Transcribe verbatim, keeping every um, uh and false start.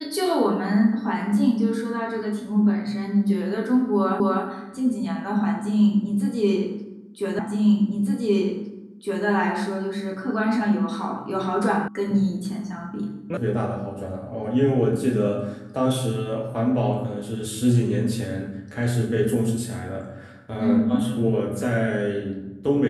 就我们环境，就说到这个题目本身，你觉得中国近几年的环境，你自己觉得近，你自己觉得来说，就是客观上有好有好转，跟你以前相比？特别大的好转哦，因为我记得当时环保可能是十几年前开始被重视起来的。嗯，当时嗯我在东北。